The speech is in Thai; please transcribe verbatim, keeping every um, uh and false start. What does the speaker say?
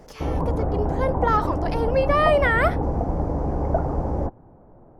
แค่ก็จะกินเพื่อนปลาของตัวเองไม่ได้นะ